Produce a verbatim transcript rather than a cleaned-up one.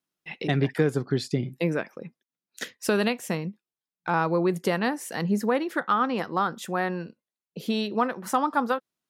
Exactly. And because of Christine. Exactly. So the next scene, uh, we're with Dennis and he's waiting for Arnie at lunch when he, when someone comes up